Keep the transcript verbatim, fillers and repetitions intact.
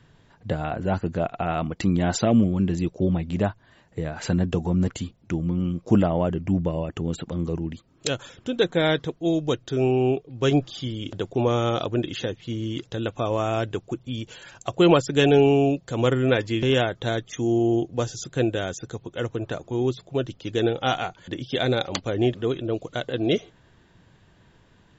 da za ka ga a mutum ya samu wanda zai koma gida ya sanar da gwamnati domin kulawa da dubawa ta wasu ɓangarori. Tun da ka taɓo batun banki da kuma abin da ya shafi tallafawa da kuɗi, akwai masu ganin kamar Najeriya ta ciwo basussukan da suka fi ƙarfinta, akwai wasu kuma da ke ganin a'a da ike ana amfani da waɗannan kuɗaɗen ne?